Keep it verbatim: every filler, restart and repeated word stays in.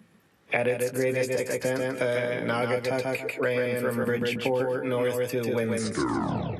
At its greatest extent, the Naugatuck ran from Bridgeport north to Windsor.